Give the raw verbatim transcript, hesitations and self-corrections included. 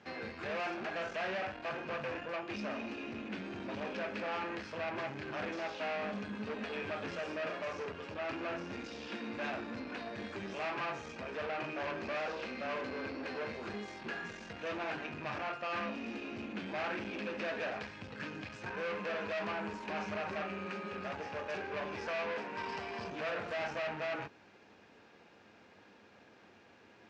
Dewan Adat Dayak Kabupaten Pulang Pisau mengucapkan selamat Hari Natal dua puluh lima Desember tahun dua ribu sembilan belas dan selamat menjelang tahun baru tahun dua ribu dua puluh. Dengan hikmah Natal, mari kita jaga keberagaman masyarakat Kabupaten Pulang Pisau berdasarkan